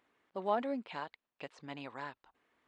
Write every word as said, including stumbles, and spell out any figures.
The Wandering Cat gets many a rap.